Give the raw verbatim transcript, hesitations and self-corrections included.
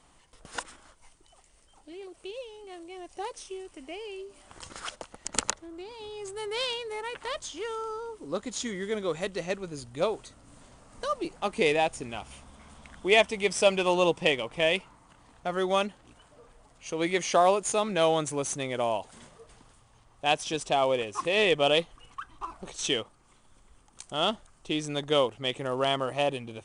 Little pig, I'm gonna touch you today. Today is the day that I touch you. Look at you. You're gonna go head to head with this goat. Don't be. Okay, that's enough. We have to give some to the little pig, okay? Everyone? Shall we give Charlotte some? No one's listening at all. That's just how it is. Hey, buddy. Look at you. Huh? Teasing the goat, making her ram her head into the